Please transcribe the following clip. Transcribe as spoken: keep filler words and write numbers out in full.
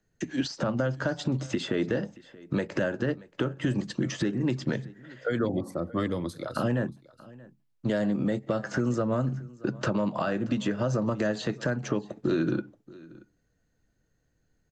Standart kaç nit'ti şeyde? Mac'lerde dört yüz nit mi? üç yüz elli nit mi? Öyle olması lazım. Öyle olması lazım. Aynen. Yani Mac baktığın zaman e, tamam ayrı bir cihaz ama gerçekten çok e,